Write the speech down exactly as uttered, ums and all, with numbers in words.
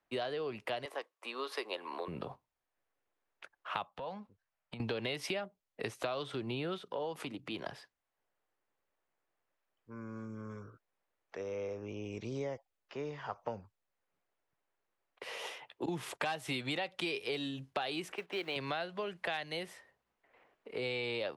cantidad de volcanes activos en el mundo? ¿Japón, Indonesia, Estados Unidos o Filipinas? Mm, te diría que Japón. Uf, casi. Mira que el país que tiene más volcanes, eh,